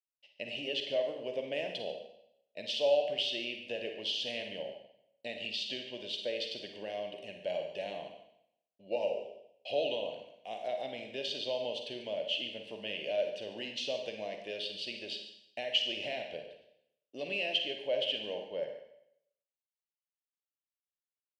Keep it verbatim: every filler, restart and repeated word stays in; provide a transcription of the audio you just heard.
and he is covered with a mantle. And Saul perceived that it was Samuel, and he stooped with his face to the ground and bowed down. Whoa, hold on. I, I mean, this is almost too much, even for me, uh, to read something like this and see this actually happen. Let me ask you a question real quick.